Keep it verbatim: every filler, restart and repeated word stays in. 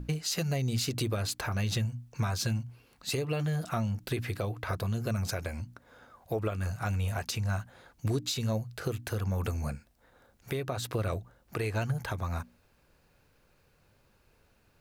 बे चेन्नाइनि सिटी बास थानायजों माजों जेब्लानो आं ट्रेफिकआव थाद'नो गोनां जादों अब्लानो आंनि आथिङा बुट सिङाव थोर थोर मावदोंमोन। बे बासफोराव ब्रेकआनो थाबाङा।